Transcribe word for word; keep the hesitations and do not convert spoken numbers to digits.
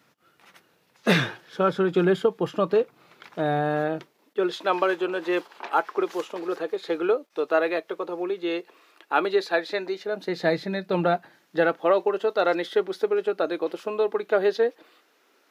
সরাসরি চলে এসো প্রশ্নতে। চল্লিশ নাম্বারের জন্য যে আট করে প্রশ্নগুলো থাকে সেগুলো। তো তার আগে একটা কথা বলি যে আমি যে সাজেশন দিয়েছিলাম সেই সাজেশনের তোমরা যারা ফলো করেছো তারা নিশ্চয়ই বুঝতে পেরেছো তাদের কত সুন্দর পরীক্ষা হয়েছে।